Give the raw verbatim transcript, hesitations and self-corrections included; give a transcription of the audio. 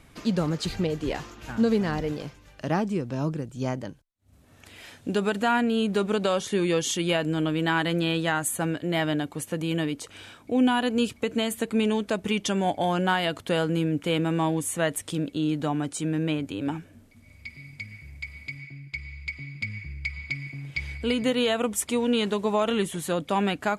i domaćih medija. Novinarenje. Radio Beograd jedan. Dobar dan i dobrodošli u još jedno novinarenje. Ja sam Nevena Kostadinović. U narednih petnaestak minuta pričamo o najaktuelnim temama u svetskim i domaćim medijima. Lideri Evropske unije dogovorili su se o tome kako